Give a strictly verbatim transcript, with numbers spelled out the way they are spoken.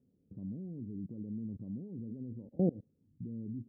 famose, di quelle meno famose, che ne so, o di